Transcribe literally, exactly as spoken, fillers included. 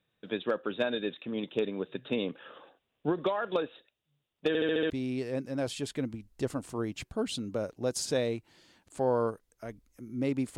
of his representatives communicating with the team. Regardless, there be and, and that's just going to be different for each person. But let's say for uh, maybe for